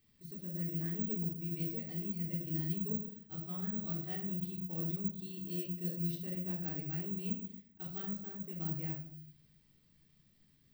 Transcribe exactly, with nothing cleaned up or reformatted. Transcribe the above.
यूसुफ रज़ा गिलानी के मुग़वी बेटे अली हैदर गिलानी को अफ़गान और गैर मुल्की फ़ौजों की एक मुश्तरका कार्रवाई में अफ़गानिस्तान से बाज़ियाब